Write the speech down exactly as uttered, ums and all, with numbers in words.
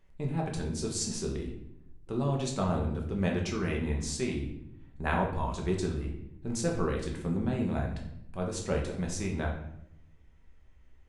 Inhabitants of Sicily, the largest island of the Mediterranean Sea, now a part of Italy and separated from the mainland by the Strait of Messina.